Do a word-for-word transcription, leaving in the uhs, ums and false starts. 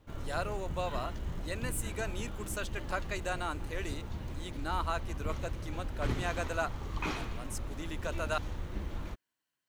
ಯಾರೋ ಒಬ್ಬವ N S ಈಗ ನೀರ್ ಕುಡ್ಸಷ್ಟು ಠಕ್ಕ ಇದಾನ ಅಂತ ಹೇಳಿ ಈಗ ನಾ ಹಾಕಿದ್ ರೊಕ್ಕದ ಕಿಮ್ಮತ್ ಕಡಿಮೆ ಆಗದಲ್ಲ. ಮನ್ಸ್ ಕುದಿಲಿಕ್ಕತ್ತದ.